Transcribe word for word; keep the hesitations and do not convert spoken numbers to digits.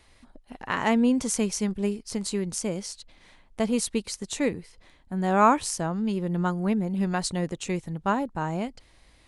I mean to say simply, since you insist, that he speaks the truth, and there are some, even among women, who must know the truth and abide by it.